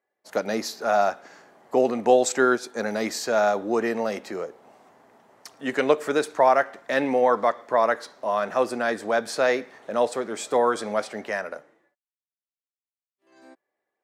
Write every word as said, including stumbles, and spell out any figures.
It's got nice uh, golden bolsters and a nice uh, wood inlay to it. You can look for this product and more Buck products on House of Knives website and also at their stores in Western Canada.